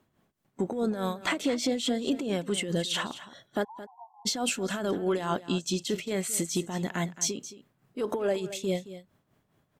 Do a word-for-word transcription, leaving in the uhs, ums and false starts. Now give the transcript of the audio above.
不过呢，太田先生一点也不觉得吵，反反消除他的无聊以及这片死寂般的安静。又过了一天，